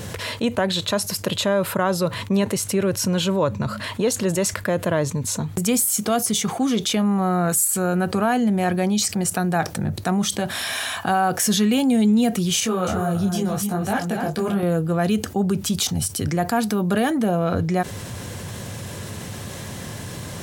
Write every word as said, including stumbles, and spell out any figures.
И также часто встречаю фразу «не тестируется на животных». Есть ли здесь какая-то разница? Здесь ситуация еще хуже, чем с натуральными органическими стандартами, потому что, к сожалению, нет еще единого стандарта, который говорит об этичности. Для каждого бренда, для